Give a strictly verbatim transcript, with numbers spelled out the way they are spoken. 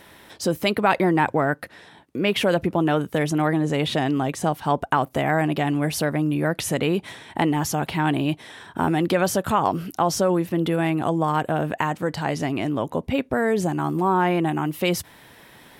So think about your network. Make sure that people know that there's an organization like Self-Help out there. And again, we're serving New York City and Nassau County, um, and give us a call. Also, we've been doing a lot of advertising in local papers and online and on Facebook.